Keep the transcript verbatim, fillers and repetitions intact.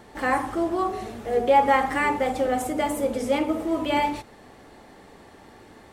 کار کوو بیا دا کار دا چهارسده دەزێن بکو بیا